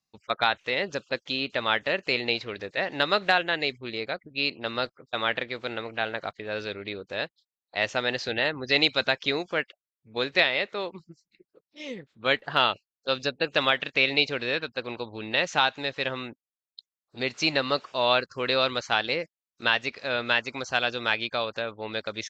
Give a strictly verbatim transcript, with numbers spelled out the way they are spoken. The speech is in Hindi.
पकाते हैं जब तक कि टमाटर तेल नहीं छोड़ देता है। नमक डालना नहीं भूलिएगा, क्योंकि नमक, टमाटर के ऊपर नमक डालना काफी ज्यादा जरूरी होता है। ऐसा मैंने सुना है, मुझे नहीं पता क्यों, बट बोलते आए हैं तो बट हाँ, तो अब जब तक टमाटर तेल नहीं छोड़ देते तब तक उनको भूनना है। साथ में फिर हम मिर्ची, नमक और थोड़े और मसाले, मैजिक मैजिक मसाला जो मैगी का होता है वो मैं कभी